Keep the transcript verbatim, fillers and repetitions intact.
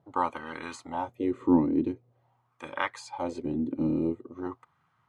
brother is Matthew Freud, the ex-husband of Rup.